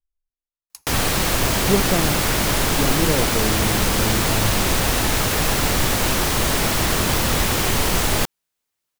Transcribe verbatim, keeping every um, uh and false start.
Guoka rĩa mĩrongo ĩrĩ na ithano.